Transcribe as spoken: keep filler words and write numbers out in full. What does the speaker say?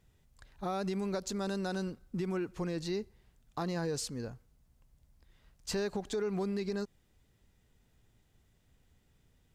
아, 님은 같지만은 나는 님을 보내지 아니하였습니다. 제 곡절을 못 이기는